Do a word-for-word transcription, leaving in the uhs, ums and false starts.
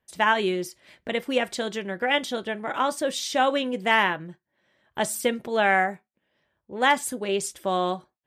values. But if we have children or grandchildren, we're also showing them a simpler, less wasteful,